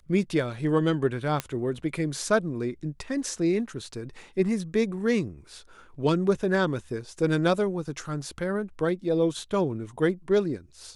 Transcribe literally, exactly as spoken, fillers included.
Mitya, he remembered it afterwards, became suddenly intensely interested in his big rings, one with an amethyst and another with a transparent bright yellow stone of great brilliance.